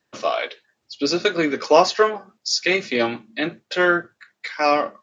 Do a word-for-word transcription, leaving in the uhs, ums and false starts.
specifically the colostrum, scaphium, intercar